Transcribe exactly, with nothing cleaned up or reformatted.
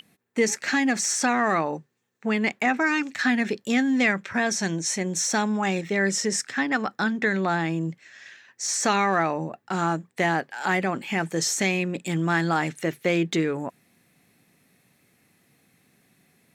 this kind of sorrow. Whenever I'm kind of in their presence in some way, there's this kind of underlying sorrow uh, that I don't have the same in my life that they do.